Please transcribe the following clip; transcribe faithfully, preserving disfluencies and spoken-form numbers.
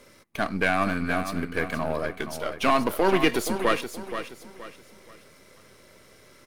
counting down and announcing the pick and all of that good stuff. John, before we get to some questions, some questions, some questions.